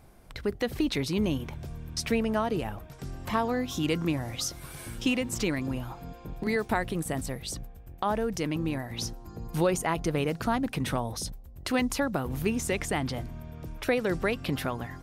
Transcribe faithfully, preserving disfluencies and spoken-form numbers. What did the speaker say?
with the features you need. Streaming audio, power heated mirrors, heated steering wheel, rear parking sensors, auto dimming mirrors, voice activated climate controls, twin turbo V six engine, trailer brake controller,